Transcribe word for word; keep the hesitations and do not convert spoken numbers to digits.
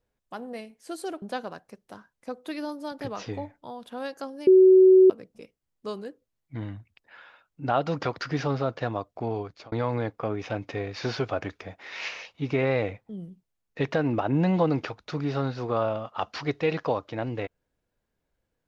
맞네. 수수료 공자가 낫겠다. 격투기 선수한테 그치. 맞고, 어, 정형외과 선생님 받을게. 너는? 음. 나도 격투기 선수한테 맞고 정형외과 의사한테 수술 받을게. 이게 응. 일단 맞는 거는 격투기 선수가 아프게 때릴 것 같긴 한데